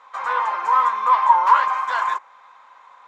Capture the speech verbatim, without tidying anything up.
running up my rank, got